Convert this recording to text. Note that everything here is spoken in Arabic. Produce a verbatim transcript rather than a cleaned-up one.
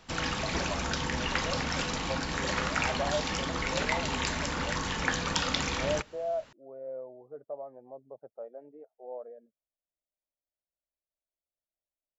واسع، و- وغير طبعا المطبخ التايلاندي حوار يعني.